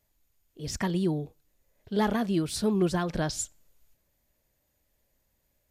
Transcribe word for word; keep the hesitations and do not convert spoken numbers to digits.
És Caliu. La ràdio som nosaltres.